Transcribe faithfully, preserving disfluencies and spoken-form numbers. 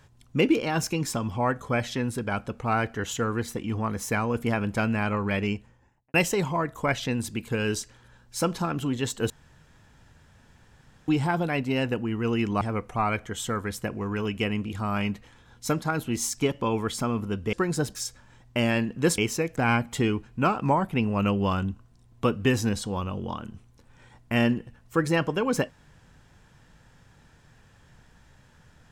Maybe asking some hard questions about the product or service that you want to sell if you haven't done that already. And I say hard questions because sometimes we just we have an idea that we really love, have a product or service that we're really getting behind. Sometimes we skip over some of the basics. Brings us, and this basic back to not marketing one oh one, but business one oh one. And for example, there was a